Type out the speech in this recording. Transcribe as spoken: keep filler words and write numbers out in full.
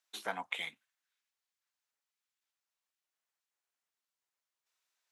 gustan o qué?